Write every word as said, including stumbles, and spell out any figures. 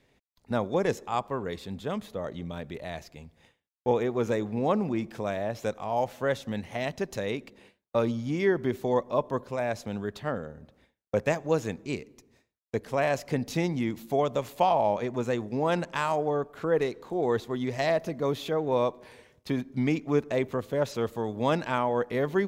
Now, what is Operation Jumpstart, you might be asking? Well, it was a one-week class that all freshmen had to take a year before upperclassmen returned. But that wasn't it. The class continued for the fall. It was a one-hour credit course where you had to go show up to meet with a professor for one hour every